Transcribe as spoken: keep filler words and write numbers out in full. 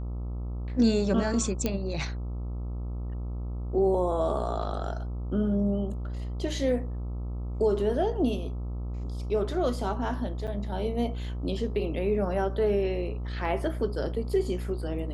你有没有一些建议？我嗯，就是我觉得你有这种想法很正常，因为你是秉着一种要对孩子负责、对自己负责任的